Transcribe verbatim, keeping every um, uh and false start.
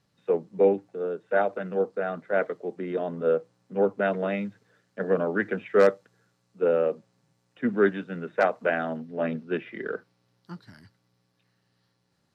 So both uh, south and northbound traffic will be on the northbound lanes, and we're going to reconstruct the two bridges in the southbound lanes this year. Okay.